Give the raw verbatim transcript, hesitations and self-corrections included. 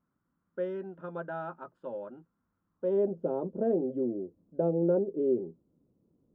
เป็นธรรมดาอักษรเป็นสามแพร่งอยู่ดังนั้นเอง